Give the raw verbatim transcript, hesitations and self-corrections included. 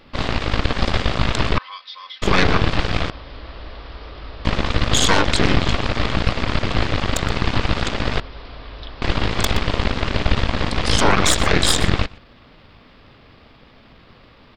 Sauce spicy.